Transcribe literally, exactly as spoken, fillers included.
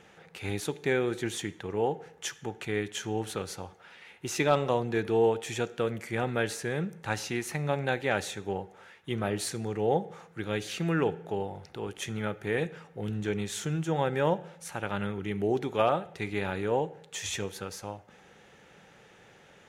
계속되어질 수 있도록 축복해 주옵소서. 이 시간 가운데도 주셨던 귀한 말씀 다시 생각나게 하시고 이 말씀으로 우리가 힘을 얻고 또 주님 앞에 온전히 순종하며 살아가는 우리 모두가 되게 하여 주시옵소서.